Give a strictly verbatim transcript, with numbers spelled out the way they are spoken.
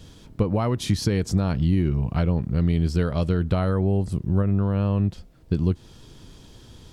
But why would she say it's not you? I don't, I mean, is there other dire wolves running around that look?